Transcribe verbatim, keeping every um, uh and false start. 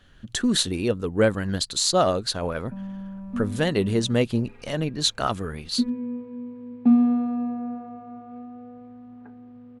The obtusity of the Reverend Mister Suggs, however, prevented his making any discoveries.